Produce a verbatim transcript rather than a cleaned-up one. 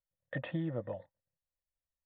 Achievable.